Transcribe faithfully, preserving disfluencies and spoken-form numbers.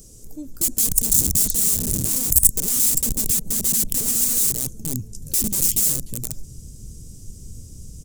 Cu cât ați ieșit așa? L-ați făcut acum de la chelămâni acum. Trebuie și eu ceva.